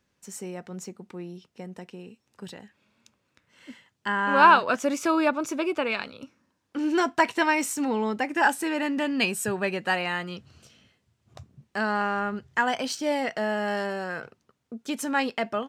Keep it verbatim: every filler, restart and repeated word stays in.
co si Japonci kupují Kentucky kuře. A... Wow, a co když jsou Japonci vegetariáni? No tak to mají smůlu, tak to asi v jeden den nejsou vegetariáni. Uh, ale ještě uh, ti, co mají Apple,